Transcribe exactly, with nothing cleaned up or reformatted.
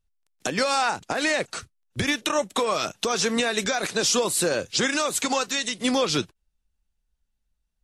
Алло, Олег, бери трубку. Тоже мне олигарх нашелся. Жириновскому ответить не может.